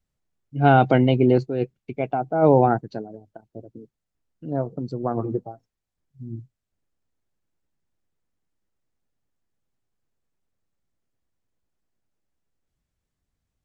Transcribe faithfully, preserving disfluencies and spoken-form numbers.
हाँ, पढ़ने के लिए उसको एक टिकट आता है, वो वहां से चला जाता है फिर अपने फुनसुक वांगडू के पास। हम्म।